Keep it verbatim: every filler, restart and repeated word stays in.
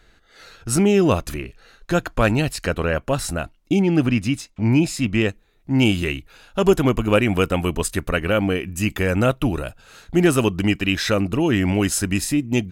Змеи Латвии. Как понять, которая опасна, и не навредить ни себе, ни ей. Об этом мы поговорим в этом выпуске программы «Дикая натура». Меня зовут Дмитрий Шандро, и мой собеседник